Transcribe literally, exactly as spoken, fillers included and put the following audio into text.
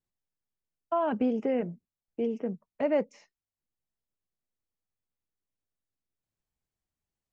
Aa, bildim. Bildim. Evet.